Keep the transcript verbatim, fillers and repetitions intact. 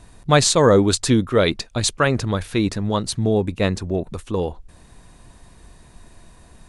My sorrow was too great. I sprang to my feet and once more began to walk the floor.